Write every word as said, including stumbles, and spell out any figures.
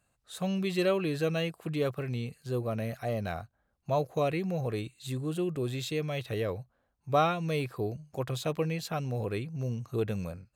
संबिजिराव लिरजानाय खुदियाफोरनि जौगानाय आयेना मावख'आरि महरै जिगुजौ द'जिसे मायथाइयाव बा मईखौ गथ'साफोरनि सान महरै मुं होदोंमोन।